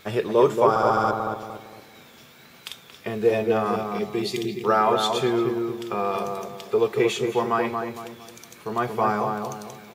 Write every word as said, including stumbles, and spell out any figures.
I hit load file, and then uh, it basically browsed to uh, the location for my for my file.